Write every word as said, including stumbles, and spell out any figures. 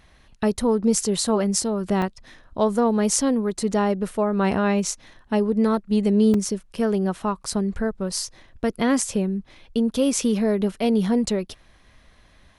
I told Mister So-and-so that, although my son were to die before my eyes, I would not be the means of killing a fox on purpose, but asked him, in case he heard of any hunter